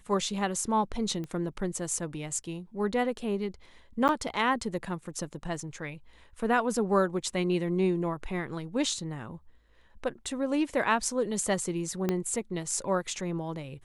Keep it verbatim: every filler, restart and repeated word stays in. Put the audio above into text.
for she had a small pension from the Princess Sobieski, were dedicated not to add to the comforts of the peasantry, for that was a word which they neither knew nor apparently wished to know, but to relieve their absolute necessities when in sickness or extreme old age.